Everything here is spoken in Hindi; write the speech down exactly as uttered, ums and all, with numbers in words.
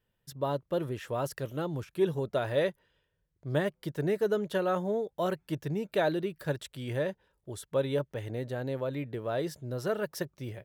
इस बात पर विश्वास करना मुश्किल होता है, मैं कितने कदम चला हूँ और कितनी कैलोरी खर्च की है, उस पर यह पहने जाने वाली डिवाइस नज़र रख सकती है।